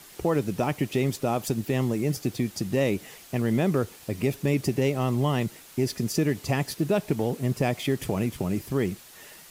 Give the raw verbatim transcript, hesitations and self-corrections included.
support of the Doctor James Dobson Family Institute today. And remember, a gift made today online is considered tax deductible in tax year twenty twenty-three.